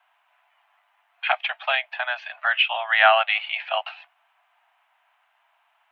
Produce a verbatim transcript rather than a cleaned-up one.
After playing tennis in virtual reality, he felt